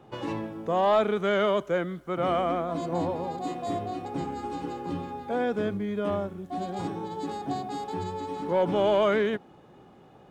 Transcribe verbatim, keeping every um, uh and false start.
tarde o temprano he de mirarte como hoy.